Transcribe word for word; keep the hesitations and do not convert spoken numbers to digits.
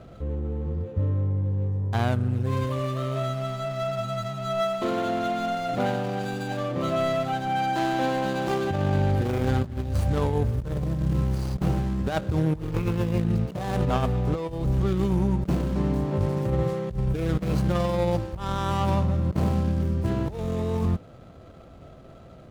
Emily. There is no fence that the wind cannot blow through. There is no power